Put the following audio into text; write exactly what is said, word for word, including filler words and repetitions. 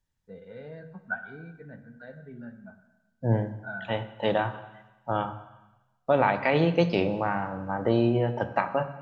để thúc đẩy cái nền kinh tế nó đi lên mà. Ừ, À, thì thì đó. Ờ, với lại cái cái chuyện mà mà đi thực tập á,